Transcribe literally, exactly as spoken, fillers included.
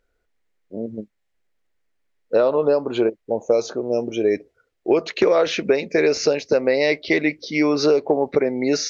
Uhum. É, eu não lembro direito, confesso que eu não lembro direito. Outro que eu acho bem interessante também é aquele que usa como premissa